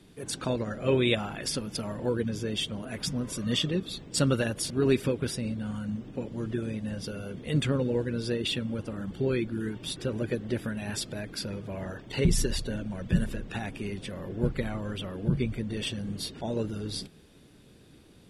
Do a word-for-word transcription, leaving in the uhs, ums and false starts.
It's called our O E I, so it's our Organizational Excellence Initiatives. Some of that's really focusing on what we're doing as an internal organization with our employee groups to look at different aspects of our pay system, our benefit package, our work hours, our working conditions, all of those.